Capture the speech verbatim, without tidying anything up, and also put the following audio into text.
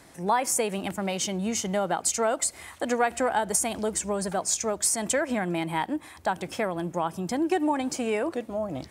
life-saving information you should know about strokes. The director of the Saint Luke's Roosevelt Stroke Center here in Manhattan, Doctor Carolyn Brockington. Good morning to you. Good morning.